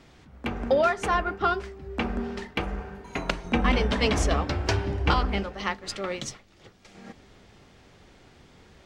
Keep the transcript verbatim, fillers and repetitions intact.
Or Cyberpunk? I didn't think so. I'll handle the hacker stories.